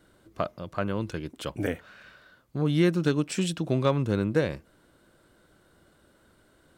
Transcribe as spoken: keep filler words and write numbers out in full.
바, 반영은 되겠죠. 네. 뭐 이해도 되고 취지도 공감은 되는데